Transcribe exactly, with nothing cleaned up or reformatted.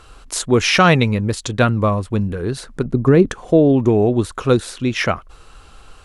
Lights were shining in Mister Dunbar's windows, but the great hall door was closely shut.